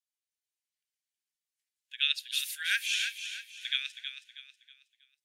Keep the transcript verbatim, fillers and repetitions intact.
The gospel is fresh. The gospel, the gospel, the gospel, the gospel.